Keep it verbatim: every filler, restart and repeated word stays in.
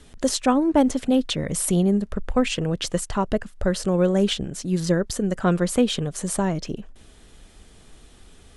The strong bent of nature is seen in the proportion which this topic of personal relations usurps in the conversation of society.